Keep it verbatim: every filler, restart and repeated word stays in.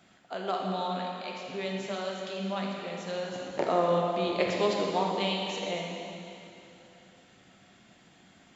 a lot more like experiences, gain more experiences, uh, be exposed to more things, and